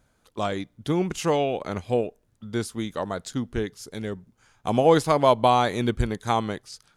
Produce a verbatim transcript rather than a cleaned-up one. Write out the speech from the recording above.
like Doom Patrol and Hulk this week are my two picks, and they're I'm always talking about buy independent comics.